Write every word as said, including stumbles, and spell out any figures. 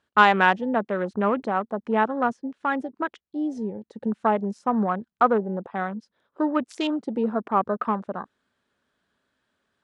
I imagine that there is no doubt that the adolescent finds it much easier to confide in someone other than the parents, who would seem to be her proper confidant.